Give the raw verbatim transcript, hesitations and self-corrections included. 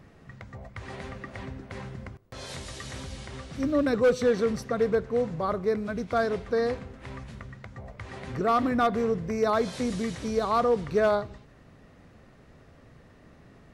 ಇನ್ನು ನೆಗೋಷಿಯೇಷನ್ಸ್ ನಡಿಬೇಕು, ಬಾರ್ಗೇನ್ ನಡೀತಾ ಇರುತ್ತೆ. ಗ್ರಾಮೀಣಾಭಿವೃದ್ಧಿ, ಐ ಟಿ ಬಿ ಟಿ, ಆರೋಗ್ಯ,